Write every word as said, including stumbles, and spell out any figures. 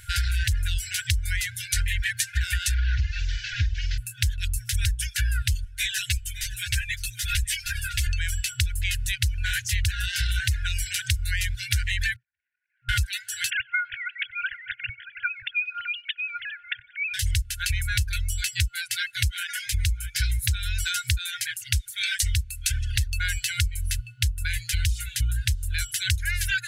Bend your knees, bend your shoulders, left side.